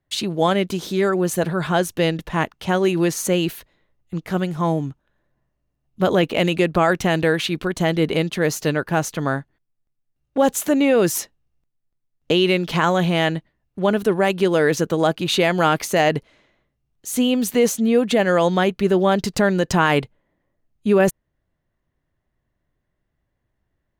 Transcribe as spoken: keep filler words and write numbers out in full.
she wanted to hear was that her husband, Pat Kelly, was safe and coming home. But like any good bartender, she pretended interest in her customer. "What's the news?" Aidan Callahan, one of the regulars at the Lucky Shamrock, said, "Seems this new general might be the one to turn the tide. U S